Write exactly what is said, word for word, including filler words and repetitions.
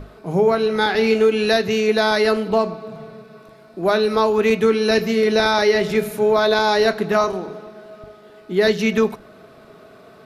هو المعين الذي لا ينضب، والمورد الذي لا يجف ولا يكدر، يجد